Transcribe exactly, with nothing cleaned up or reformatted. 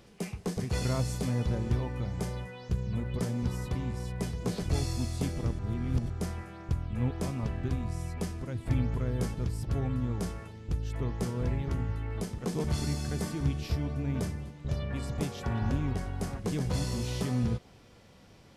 Прекрасное далекое, мы пронеслись, уж полпути проплыли. Ну а надысь, про фильм про это вспомнил, что говорил про тот прекрасивый, чудный, беспечный мир, где в будущем